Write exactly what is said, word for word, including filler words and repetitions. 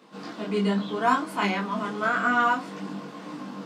Lebih dan kurang saya mohon maaf.